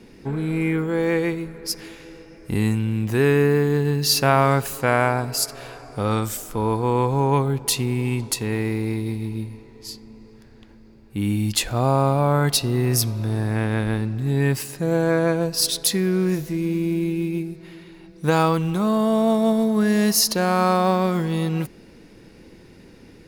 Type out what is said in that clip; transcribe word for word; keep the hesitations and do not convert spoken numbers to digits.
We raise in this our fast of forty days. Each heart is manifest to thee. Thou knowest our infirmity.